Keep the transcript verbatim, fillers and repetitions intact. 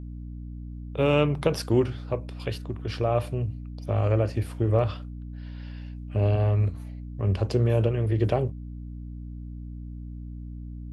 Ähm, ganz gut. Hab recht gut geschlafen, war relativ früh wach, ähm, und hatte mir dann irgendwie Gedanken